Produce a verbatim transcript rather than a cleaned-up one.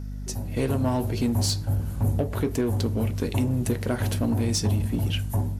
helemaal begint opgetild te worden in de kracht van deze rivier.